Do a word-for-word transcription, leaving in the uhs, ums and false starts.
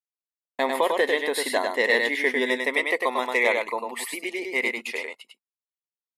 È un forte agente ossidante e reagisce violentemente con materiali combustibili e riducenti.